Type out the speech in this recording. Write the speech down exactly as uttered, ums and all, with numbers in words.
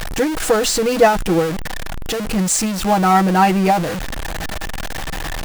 Drink first and eat afterward. Judkins seized one arm and I the other.